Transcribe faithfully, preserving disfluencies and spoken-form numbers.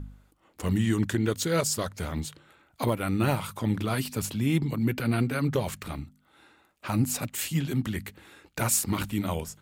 »Familie und Kinder zuerst«, sagte Hans, »aber danach kommt gleich das Leben und Miteinander im Dorf dran.« Hans hat viel im Blick, das macht ihn aus.